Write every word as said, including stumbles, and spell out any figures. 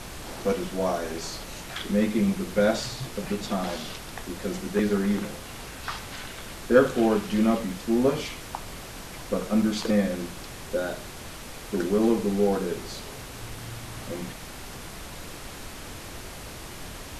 but is wise, making the best of the time, because the days are evil. Therefore, do not be foolish, but understand that the will of the Lord is. And